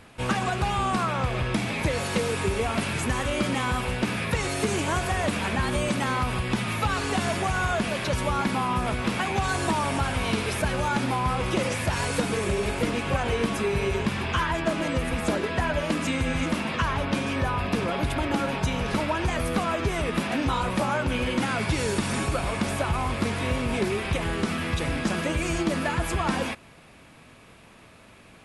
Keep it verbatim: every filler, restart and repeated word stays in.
I want more. Fifty billion is not enough. Fifty houses are not enough. Fuck the world, I just want more. I want more money, yes I want more. Yes, I don't believe in equality. I don't believe in solidarity. I belong to a rich minority who want less for you and more for me. Now you wrote the song thinking you can change something, and that's why